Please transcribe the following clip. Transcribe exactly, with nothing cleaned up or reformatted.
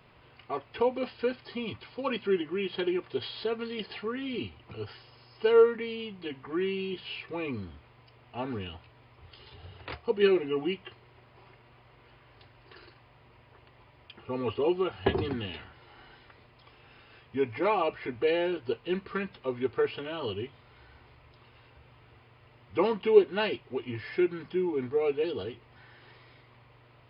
October fifteenth, forty-three degrees heading up to seventy-three. A thirty degree swing. Unreal. Hope you're having a good week. It's almost over. Hang in there. Your job should bear the imprint of your personality. Don't do at night what you shouldn't do in broad daylight.